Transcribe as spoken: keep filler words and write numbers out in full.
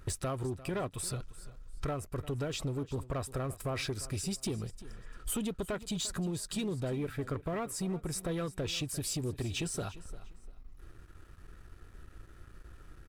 Ставру Кератуса. Транспорт удачно выплыл в пространство Аширской системы. Судя по тактическому эскину, до верфи корпорации ему предстояло тащиться всего три часа.